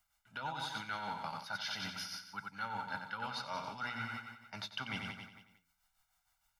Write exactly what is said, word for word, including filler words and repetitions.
Those who know about such things would know that those are Urim and Tumim.